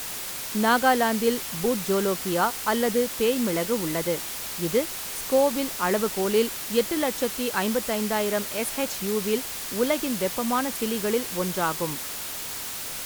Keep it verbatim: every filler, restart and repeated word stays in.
நாகாலாந்தில் பூட் ஜோலோகியா அல்லது பேய் மிளகு உள்ளது, இது ஸ்கோவில் அளவுகோலில் எட்டு லட்சத்தி ஐம்பத்தைந்தாயிரம் எஸ் ஹெச் யூ-வில் உலகின் வெப்பமான சிலிகளில் ஒன்றாகும்.